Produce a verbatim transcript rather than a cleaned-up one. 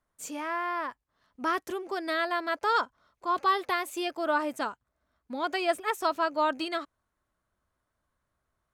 छ्या! बाथरुमको नालामा त कपाल टाँसिएको रहेछ। म त यसलाई सफा गर्दिनँ।